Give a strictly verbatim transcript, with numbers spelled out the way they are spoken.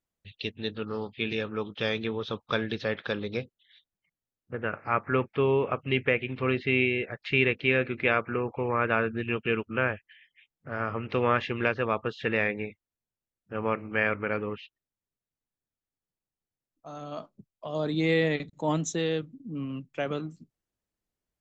कितने दिनों के लिए हम लोग जाएंगे वो सब कल डिसाइड कर लेंगे। है ना। आप लोग तो अपनी पैकिंग थोड़ी सी अच्छी ही रखिएगा क्योंकि आप लोगों को वहाँ ज्यादा दिनों के लिए रुकना है। अ, हम तो वहाँ शिमला से वापस चले आएंगे। हम और मैं और मेरा दोस्त। अ, और ये कौन से ट्रैवल